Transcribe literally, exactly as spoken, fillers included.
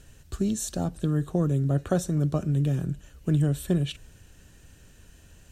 Please stop the recording by pressing the button again when you have finished.